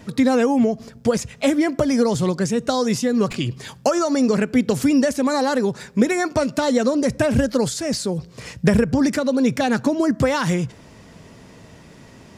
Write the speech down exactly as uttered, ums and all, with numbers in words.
cortina de humo, pues es bien peligroso lo que se ha estado diciendo aquí. Hoy domingo, repito, fin de semana largo, miren en pantalla dónde está el retroceso de República Dominicana, cómo el peaje